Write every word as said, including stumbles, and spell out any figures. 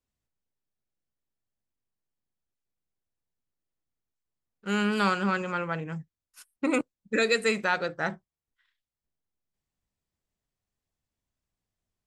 Mm, no, no es un animal marino. Creo que se está a contar.